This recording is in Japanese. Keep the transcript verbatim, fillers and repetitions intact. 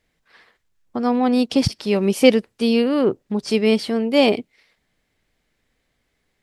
子供に景色を見せるっていうモチベーションで、